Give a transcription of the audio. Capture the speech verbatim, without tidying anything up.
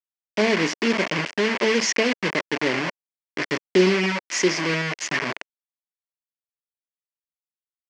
Air is either entering or escaping at the rim with a thin, sizzling sound.